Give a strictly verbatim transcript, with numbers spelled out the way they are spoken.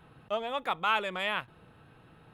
เอองั้นก็กลับบ้านเลยไหมอะ